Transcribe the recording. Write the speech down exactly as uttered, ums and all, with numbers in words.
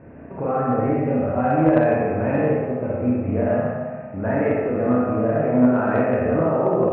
कुरान मजीद में बता दिया है कि मैंने इसको तरतीब दिया है, मैंने इसको जमा किया है, इन्ना आयत जमा हो